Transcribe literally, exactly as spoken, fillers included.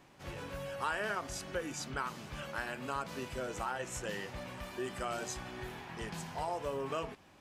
I am Space Mountain, and not because I say it, because it's all the love.